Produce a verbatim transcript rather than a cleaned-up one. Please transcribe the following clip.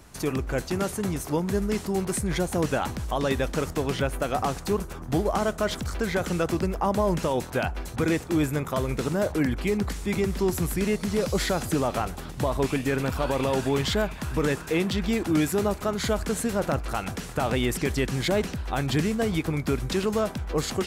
Актерлік картинасы несломленный туындысын жасауда. Алайда қырық тоғыз жастағы актер бұл арақашықтықты жақындатудың амалын тауыпты. Бір рет өзінің қалыңдығына үлкен күтпеген тосын сый ретінде ұшақ сыйлаған. Бақ өкілдерінің хабарлауы бойынша, Брэд Энджиге өзі ұнатқан ұшақты сыйға тартқан. Тағы ескертетін жайт, Анджелина екі мың төртінші жылы ұшқыш